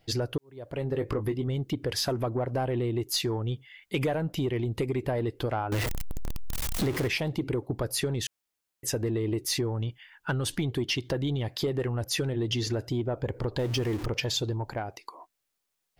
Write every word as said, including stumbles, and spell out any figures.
legislatori a prendere provvedimenti per salvaguardare le elezioni e garantire l'integrità elettorale. Le crescenti preoccupazioni sulla sicurezza delle elezioni hanno spinto i cittadini a chiedere un'azione legislativa per proteggere il processo democratico.